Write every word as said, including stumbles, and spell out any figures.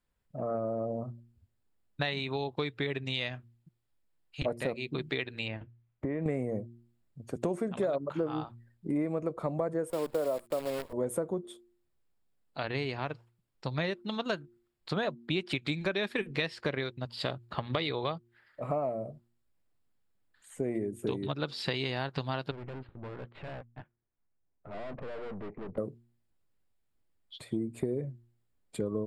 आ, नहीं, वो कोई पेड़ नहीं है। हिंट अच्छा, है कि कोई पेड़ नहीं है। पेड़ नहीं है। अच्छा, तो फिर हाँ, क्या मतलब मतलब, हाँ। ये मतलब खंबा जैसा होता है रास्ता में, वैसा कुछ? अरे यार, तुम्हें इतना मतलब, तुम्हें अब ये चीटिंग कर रहे हो फिर गैस कर रहे हो इतना अच्छा, खंबा ही होगा। हाँ, सही है तो सही है। मतलब सही है यार, तुम्हारा तो रिडल्स बहुत अच्छा है। हाँ, थोड़ा बहुत देख लेता हूँ। ठीक है, चलो।